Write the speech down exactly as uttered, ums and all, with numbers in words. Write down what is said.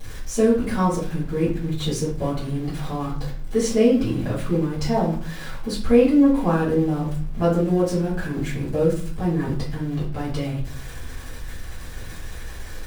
So because of her great riches of body and of heart, this lady, of whom I tell, was prayed and required in love by the lords of her country, both by night and by day.